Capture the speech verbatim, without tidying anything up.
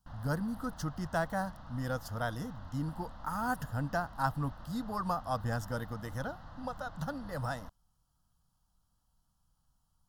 गर्मीको छुट्टी ताका मेरा छोराले दिनको आठ घण्टा आफ्नो किबोर्डमा अभ्यास गरेको देखेर म त धन्य भएँ।